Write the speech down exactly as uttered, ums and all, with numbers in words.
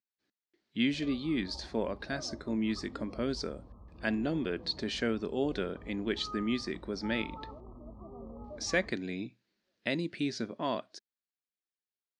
usually used for a classical music composer and numbered to show the order in which the music was made. Secondly, any piece of art